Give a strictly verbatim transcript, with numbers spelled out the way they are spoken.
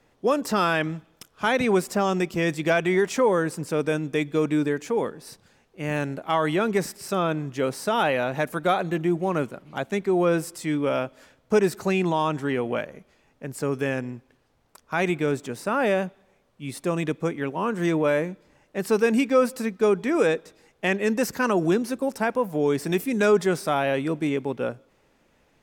One time, Heidi was telling the kids, you got to do your chores, and so then they'd go do their chores. And our youngest son, Josiah, had forgotten to do one of them. I think it was to uh, put his clean laundry away. And so then Heidi goes, Josiah, you still need to put your laundry away. And so then he goes to go do it, and in this kind of whimsical type of voice, and if you know Josiah, you'll be able to